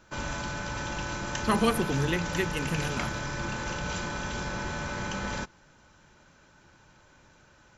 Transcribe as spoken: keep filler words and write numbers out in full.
ชอบเพราะสุขุมวิทเรียกเรียกเย็นแค่นั้นเหรอ